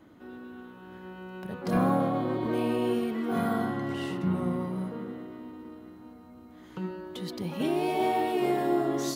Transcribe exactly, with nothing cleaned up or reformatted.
but I don't need much more just to hear